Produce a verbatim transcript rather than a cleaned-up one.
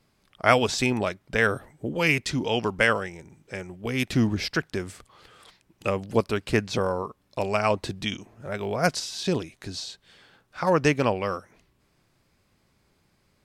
I always seem like they're way too overbearing and, and way too restrictive of what their kids are allowed to do. And I go, well, that's silly, because how are they going to learn?